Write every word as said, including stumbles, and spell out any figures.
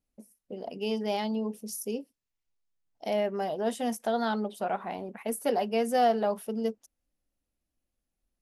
في الأجازة يعني وفي الصيف. آه، ما نقدرش نستغنى عنه بصراحة. يعني بحس الأجازة لو فضلت